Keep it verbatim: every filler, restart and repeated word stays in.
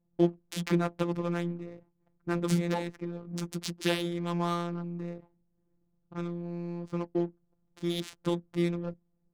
大きくなったことがないんで、なんとも言えないですけど、ずっとちっちゃいままなんで、あのー、その大きい人っていうのが